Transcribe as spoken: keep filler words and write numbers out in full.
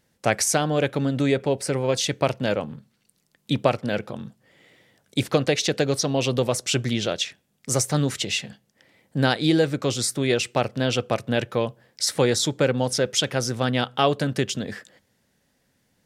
Tak samo rekomenduję poobserwować się partnerom i partnerkom. I w kontekście tego, co może do was przybliżać, zastanówcie się, na ile wykorzystujesz, partnerze, partnerko, swoje supermoce przekazywania autentycznych,